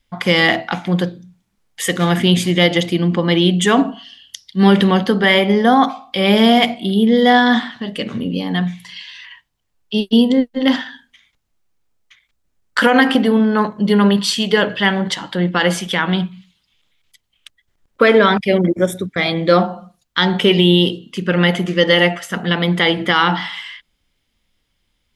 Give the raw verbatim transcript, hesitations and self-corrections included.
che appunto secondo me finisci di leggerti in un pomeriggio, molto molto bello, e il, perché non mi viene, il Cronache di un, di un omicidio preannunciato, mi pare si chiami. Quello anche è un libro stupendo, anche lì ti permette di vedere questa, la mentalità